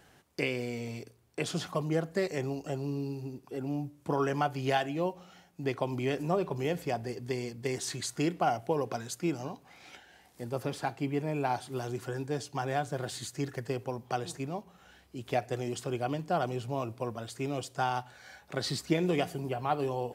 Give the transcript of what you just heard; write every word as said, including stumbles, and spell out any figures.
eh, eso se convierte en un, en un, en un problema diario de convivencia, no de convivencia, de, de, de existir para el pueblo palestino, ¿no? Entonces aquí vienen las, las diferentes maneras de resistir que tiene el pueblo palestino y que ha tenido históricamente. Ahora mismo el pueblo palestino está resistiendo y hace un llamado